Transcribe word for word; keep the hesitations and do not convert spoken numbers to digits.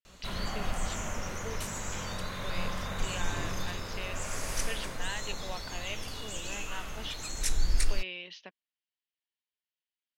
Muchísimas veces, pues, la- al ser personal o académico, ¿verdad? En ambos, pues